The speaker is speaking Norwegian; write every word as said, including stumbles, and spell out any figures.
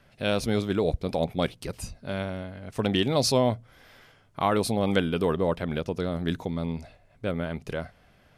eh, som jo ville åpne et annet marked eh, for den bilen. Og så er det jo også nå en veldig dårlig bevart hemmelighet at det vil komme en B M W M tre